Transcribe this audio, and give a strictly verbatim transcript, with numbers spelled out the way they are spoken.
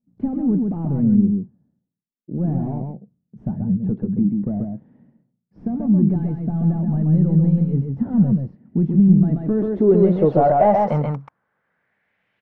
Tell me what's bothering you. Well, Simon took a deep breath. Some of the guys found out my middle name is Thomas, which means my first two initials are S and